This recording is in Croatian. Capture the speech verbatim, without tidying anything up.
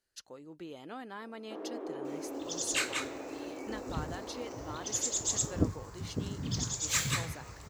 i ubijeno je najmanje četrnaest osoba. Napadač je dvadesetčetvorogodišnji David Kozak.